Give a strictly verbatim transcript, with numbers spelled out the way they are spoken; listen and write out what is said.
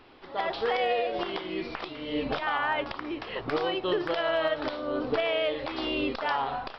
Da felicidade, muitos anos de vida.